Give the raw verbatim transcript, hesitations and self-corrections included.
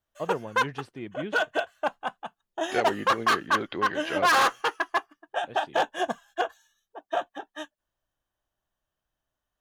other one. You're just the abuser. Yeah, but you're doing your you're doing your job. I see.